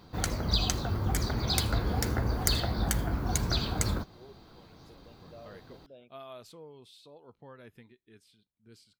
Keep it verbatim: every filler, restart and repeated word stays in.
Uh, so Salt Report, I think it's this is